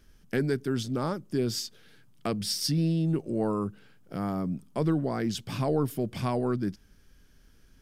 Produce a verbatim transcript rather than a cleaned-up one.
and that there's not this obscene or um, otherwise powerful power that